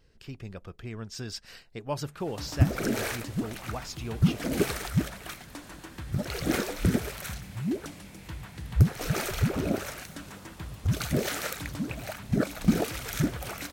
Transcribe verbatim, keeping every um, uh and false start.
Keeping up appearances, it was of course set in the beautiful West Yorkshire.